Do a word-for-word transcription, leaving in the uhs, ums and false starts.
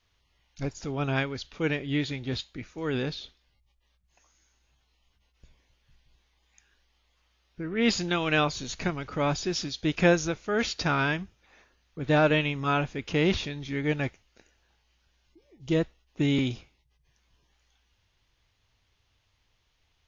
That's the one I was putting using just before this. The reason no one else has come across this is because the first time, without any modifications, you're going to get the